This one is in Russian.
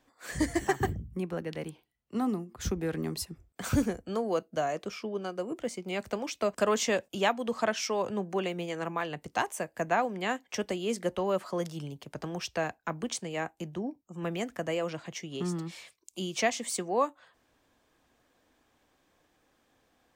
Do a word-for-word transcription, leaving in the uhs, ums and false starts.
Да, не благодари. Ну-ну, к шубе вернемся. Ну вот, да, эту шубу надо выбросить. Но я к тому, что, короче, я буду хорошо, ну, более-менее нормально питаться, когда у меня что-то есть готовое в холодильнике, потому что обычно я иду в момент, когда я уже хочу есть. Mm-hmm. И чаще всего...